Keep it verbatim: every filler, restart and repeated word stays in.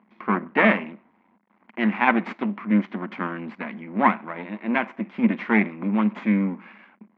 per day and have it still produce the returns that you want, right? And, and that's the key to trading. We want to